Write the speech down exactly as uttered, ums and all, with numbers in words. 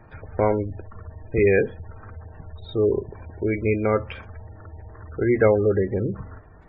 from here, so we need not re-download again.